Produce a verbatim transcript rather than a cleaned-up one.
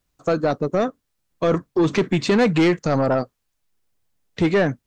जाता था और उसके पीछे ना गेट था हमारा, ठीक है।